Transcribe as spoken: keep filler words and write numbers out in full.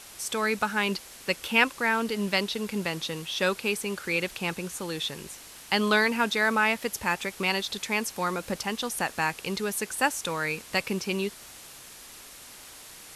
story behind the Campground Invention Convention showcasing creative camping solutions, and learn how Jeremiah Fitzpatrick managed to transform a potential setback into a success story that continues.